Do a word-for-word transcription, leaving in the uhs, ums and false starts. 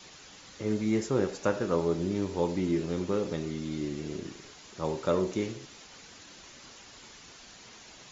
and we also have started our new hobby, you remember when we our karaoke